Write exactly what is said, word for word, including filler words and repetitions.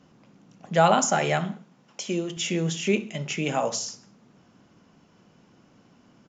Jalan Sayang, Tew Chew Street and Tree House.